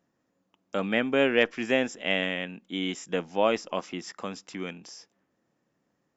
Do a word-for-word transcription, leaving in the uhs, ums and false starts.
A member represents and is the voice of his constituents.